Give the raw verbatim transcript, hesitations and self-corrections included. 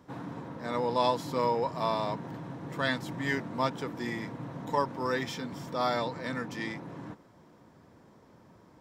and it will also uh, transmute much of the corporation style energy